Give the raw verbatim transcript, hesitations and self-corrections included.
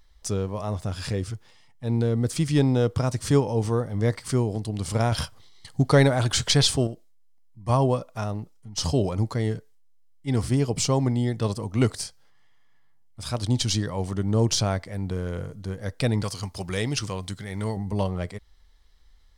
uh, wel aandacht aan gegeven. En uh, met Vivian uh, praat ik veel over en werk ik veel rondom de vraag... hoe kan je nou eigenlijk succesvol bouwen aan een school? En hoe kan je innoveren op zo'n manier dat het ook lukt? Het gaat dus niet zozeer over de noodzaak en de, de erkenning dat er een probleem is... hoewel het natuurlijk een enorm belangrijk